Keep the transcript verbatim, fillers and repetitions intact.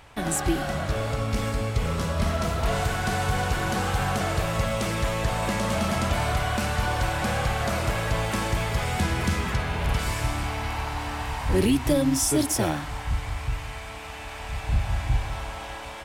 Ritem srca.